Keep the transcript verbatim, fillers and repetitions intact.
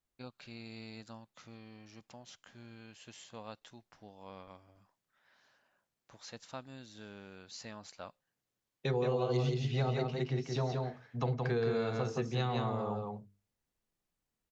Ok, donc euh, je pense que ce sera tout pour, euh, pour cette fameuse euh, séance-là. Et voilà, et je je viens avec les questions. Donc, euh, ça c'est bien. euh,